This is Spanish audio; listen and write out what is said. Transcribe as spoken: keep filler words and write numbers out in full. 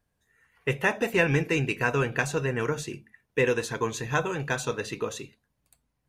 Está especialmente indicado en casos de neurosis, pero desaconsejado en casos de psicosis.